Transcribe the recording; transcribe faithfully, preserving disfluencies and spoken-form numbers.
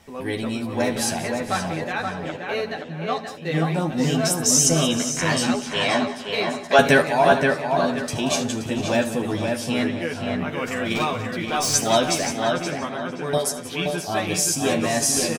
Creating a website. Your remote link's the same as you can, but there are there are limitations within Webflow where you can create slugs that slugs on the C M S